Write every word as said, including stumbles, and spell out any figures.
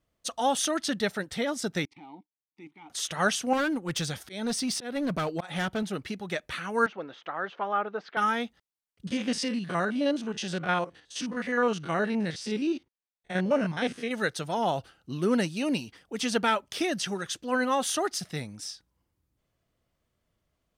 It's all sorts of different tales that they tell. They've got Starsworn, which is a fantasy setting about what happens when people get powers when the stars fall out of the sky. Giga City Guardians, which is about superheroes guarding their city. And one of my favorites of all, Luna Uni, which is about kids who are exploring all sorts of things.